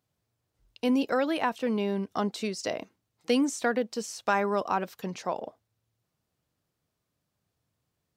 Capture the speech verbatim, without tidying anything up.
In the early afternoon on Tuesday, things started to spiral out of control.